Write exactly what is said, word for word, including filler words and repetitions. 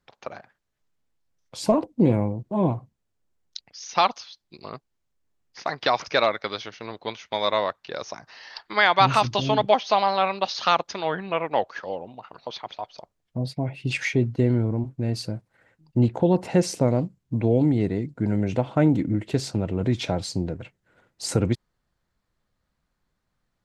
Tre. Sarp mı ya? Aa. Sart mı? Sanki asker arkadaşım, şunun konuşmalara bak ya sen. Ama ya ben Neyse hafta sonu ben, boş zamanlarımda Sart'ın oyunlarını okuyorum. Sap sap sap. ben sana hiçbir şey demiyorum. Neyse. Nikola Tesla'nın doğum yeri günümüzde hangi ülke sınırları içerisindedir? Sırbistan,